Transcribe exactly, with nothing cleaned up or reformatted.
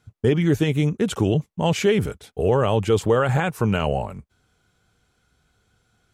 Maybe you're thinking, it's cool, I'll shave it, or I'll just wear a hat from now on.